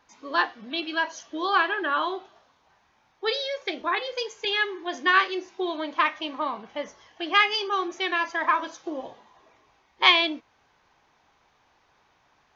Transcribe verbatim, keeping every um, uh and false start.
left, maybe left school. I don't know. What do you think? Why do you think Sam was not in school when Kat came home? Because when Kat came home, Sam asked her how was school. And